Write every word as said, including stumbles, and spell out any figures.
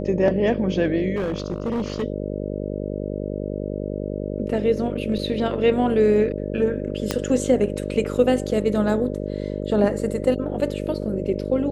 T'es derrière, moi j'avais eu, heu, j'étais terrifiée. Tu as raison, je me souviens vraiment le le puis surtout aussi avec toutes les crevasses qu'il y avait dans la route. Genre là, c'était tellement en fait, je pense qu'on était trop lourds.